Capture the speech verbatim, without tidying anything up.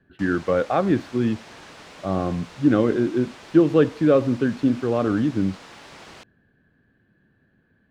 here, but obviously, um, you know, it it feels like two thousand thirteen for a lotta reasons.